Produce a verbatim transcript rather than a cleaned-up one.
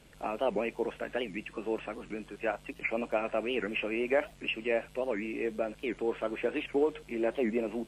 Általában, amikor osztályt elindítjuk, az országos döntőt játszik, és annak általában érem is a vége, és ugye tavalyi évben két országos ezüst volt, illetve idén az U